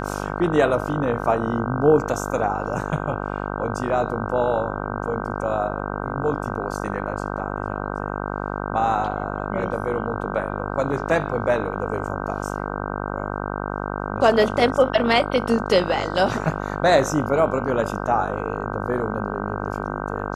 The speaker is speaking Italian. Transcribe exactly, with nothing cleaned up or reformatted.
quindi alla fine fai molta strada. Ho girato un po', un po' in, tutta, in molti posti della città, diciamo, sì. Ma, ma è davvero molto bello. Quando il tempo è bello è davvero fantastico. Quando il tempo permette tutto è bello. Beh sì, però proprio la città è davvero una delle